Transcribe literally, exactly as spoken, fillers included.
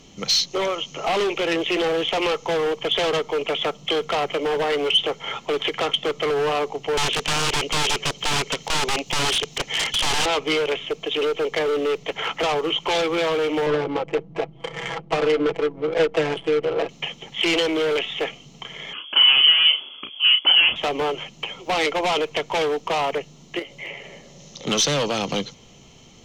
No, alun perin siinä oli sama koulu, mutta seurakunta sattui kaatamaan vahingossa. Oliko se kaksituhattaluvun alkupuolella sitä uuden toiselta toiselta koivun pois, että se on ihan vieressä, että silloin on käynyt niin, että rauduskoivuja oli molemmat, että parin metrin etäisyydellä, että siinä mielessä saman, että vahinko vaan, että koivu kaadettiin. No se on vähän vahinko.